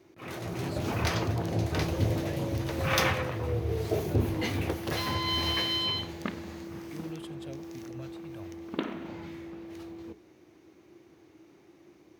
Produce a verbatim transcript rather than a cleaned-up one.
मुलुगसंसाराव बिगोमाथि दं।